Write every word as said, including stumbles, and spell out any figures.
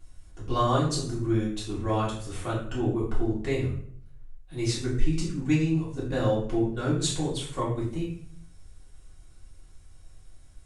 The blinds of the room to the right of the front door were pulled down, and his repeated ringing of the bell brought no response from within.